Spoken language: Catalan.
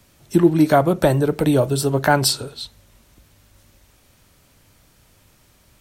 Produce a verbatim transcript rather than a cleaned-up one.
i l'obligava a prendre períodes de vacances.